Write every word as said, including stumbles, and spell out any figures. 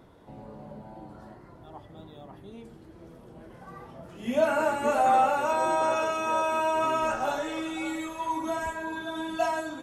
الرحمن الرحيم. يا